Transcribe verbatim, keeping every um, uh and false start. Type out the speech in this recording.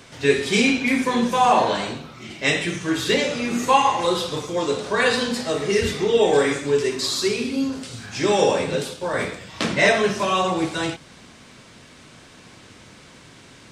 to keep you from falling, and to present you faultless before the presence of His glory with exceeding joy. Let's pray. Heavenly Father, we thank you.